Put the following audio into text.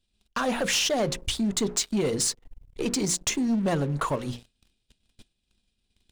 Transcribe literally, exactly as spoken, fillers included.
I have shed pewter tears. It is too melancholy.